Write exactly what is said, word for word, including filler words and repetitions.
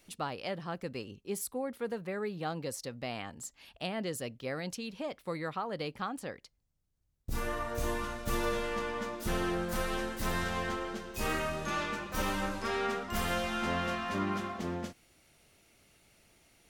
by Ed Huckabee is scored for the very youngest of bands and is a guaranteed hit for your holiday concert.